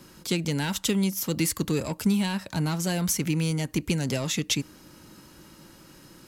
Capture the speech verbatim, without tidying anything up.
kde návštevníctvo diskutuje o knihách a navzájom si vymieňa tipy na ďalšie čítanie.